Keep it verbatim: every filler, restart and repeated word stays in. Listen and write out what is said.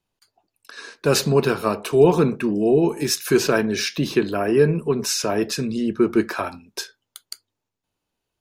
Das Moderatoren-Duo ist für seine Sticheleien und Seitenhiebe bekannt.